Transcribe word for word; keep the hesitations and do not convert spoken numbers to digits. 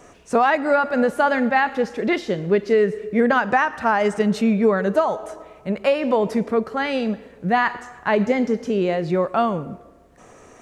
So I grew up in the Southern Baptist tradition, which is you're not baptized until you're an adult and able to proclaim that identity as your own.